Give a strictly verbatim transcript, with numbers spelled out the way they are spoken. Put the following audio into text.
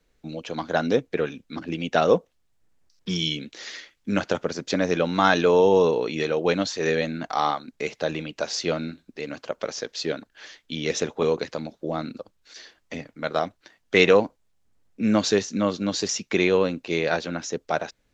mucho más grande, pero más limitado. Y nuestras percepciones de lo malo y de lo bueno se deben a esta limitación de nuestra percepción. Y es el juego que estamos jugando, eh, ¿verdad? Pero no sé, no, no sé si creo en que haya una separación